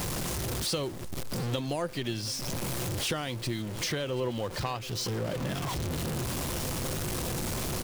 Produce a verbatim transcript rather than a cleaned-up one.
So the market is trying to tread a little more cautiously right now.